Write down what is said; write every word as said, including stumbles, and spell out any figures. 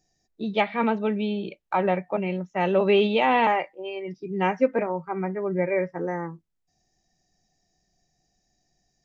y ya jamás volví a hablar con él. O sea, lo veía en el gimnasio, pero jamás le volví a regresar la,